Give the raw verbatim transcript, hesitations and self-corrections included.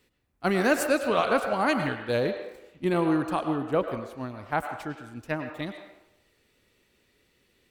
I mean, that's that's what I, that's why I'm here today. You know, we were taught, we were joking this morning, like half the churches in town canceled.